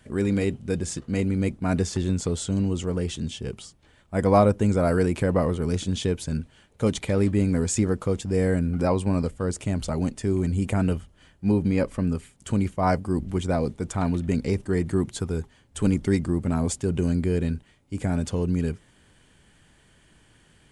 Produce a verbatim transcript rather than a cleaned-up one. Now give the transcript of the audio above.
really made the deci- made me make my decision so soon was relationships. Like, a lot of things that I really care about was relationships, and Coach Kelly being the receiver coach there, and that was one of the first camps I went to, and he kind of moved me up from the twenty-five group, which that at the time was being eighth grade group, to the twenty-three group, and I was still doing good, and he kind of told me to